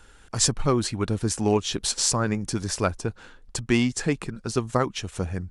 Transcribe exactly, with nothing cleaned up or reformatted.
I suppose he would have his lordship's signing to this letter to be taken as a voucher for him.